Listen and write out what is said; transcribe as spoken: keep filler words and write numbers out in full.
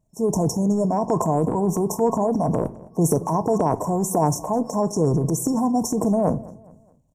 For your titanium Apple Card or virtual card number, visit apple dot co slash card calculator to see how much you can earn.